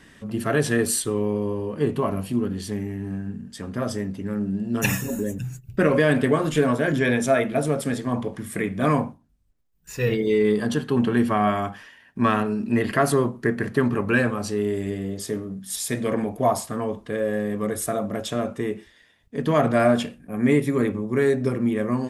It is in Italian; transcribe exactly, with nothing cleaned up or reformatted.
di fare sesso e ho detto, guarda, figurati se, se non te la senti, non, non è un problema. Però ovviamente quando succede una cosa del genere, sai, la situazione si fa un po' più fredda, no? Sì. E a un certo punto lei fa, ma nel caso per, per te è un problema se, se- se dormo qua stanotte, vorrei stare abbracciata a te. E tu guarda, cioè, a me figurati, puoi pure dormire, però